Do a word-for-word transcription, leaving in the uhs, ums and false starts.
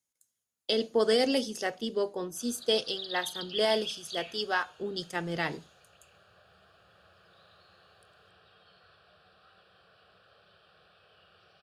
El poder legislativo consiste en la Asamblea Legislativa unicameral.